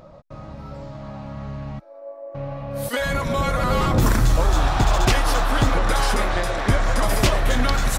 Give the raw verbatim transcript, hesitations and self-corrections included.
Phantom of the opera, bitch a prima donna. I'm fucking up the